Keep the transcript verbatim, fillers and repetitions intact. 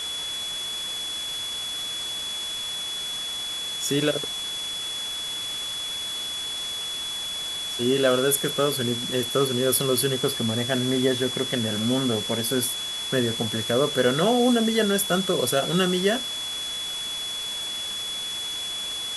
Sí, la, sí, la verdad es que Estados Unidos, Estados Unidos son los únicos que manejan millas, yo creo que en el mundo, por eso es medio complicado, pero no, una milla no es tanto, o sea, una milla,